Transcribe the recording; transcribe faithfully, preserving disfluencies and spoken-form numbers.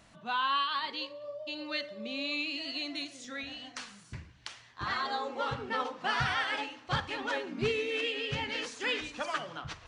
Nobody with me in these streets. I don't want nobody fucking with me in these streets. Come on now.